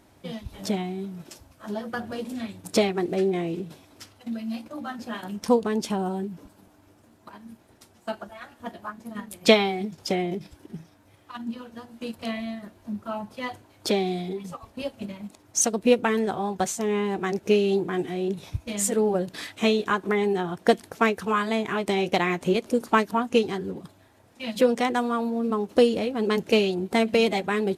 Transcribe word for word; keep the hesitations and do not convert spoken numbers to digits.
Chà lấy bạn bay thế này chè bạn bay này mình ngay thu ban tròn thu ban tròn chè chè ăn vô đơn pika con chết chè sau khi ban là bà sa ban kinh ban ấy rồi hay ăn ban cất khoai khoa lên ai tại cả thiết cứ khoai khoa kinh ăn luôn chung cái đông mong muốn mong pi ấy ban ban kinh tai pe đại ban mà